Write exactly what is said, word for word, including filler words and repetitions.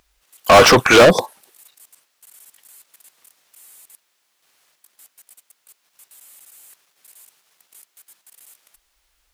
Aa, çok güzel.